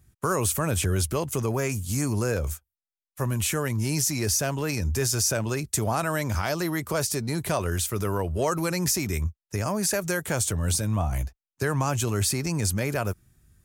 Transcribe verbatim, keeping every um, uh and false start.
Burrow's furniture is built for the way you live. From ensuring easy assembly and disassembly to honoring highly requested new colors for their award-winning seating, they always have their customers in mind. Their modular seating is made out of